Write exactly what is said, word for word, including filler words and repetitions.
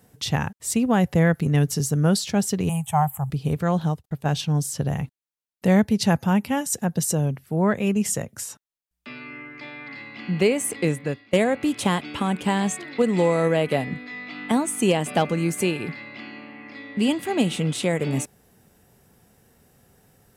chat. See why Therapy Notes is the most trusted E H R for behavioral health professionals today. Therapy Chat Podcast, episode four eighty-six. This is the Therapy Chat Podcast with Laura Reagan, L C S W C. The information shared in this